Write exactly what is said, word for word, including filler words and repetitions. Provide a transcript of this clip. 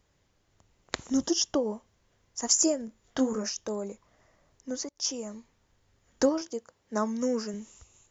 ну ты что совсем дура что ли ну зачем дождик нам нужен